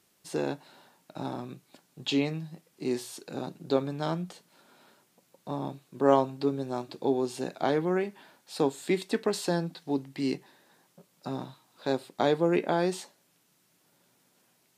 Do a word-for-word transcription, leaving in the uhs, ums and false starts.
the um, gene is uh, dominant, uh, brown dominant over the ivory. So fifty percent would be uh, have ivory eyes,